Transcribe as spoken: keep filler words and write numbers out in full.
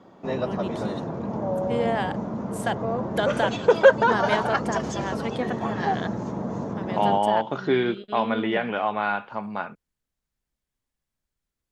내가 ไม่มีที่ 답이다. เพื่อสัตว์จรจัดหมาแมวจรจัดค่ะช่วยแก้ปัญหาหมาแมวอ๋อจรจัดก็คือเอามาเลี้ยงหรือเอามาทำหมัน